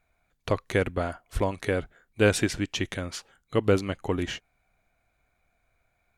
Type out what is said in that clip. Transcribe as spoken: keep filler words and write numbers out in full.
Tucker Bá, flanker, Delcy Sweet Chickens, Gabez McCall is.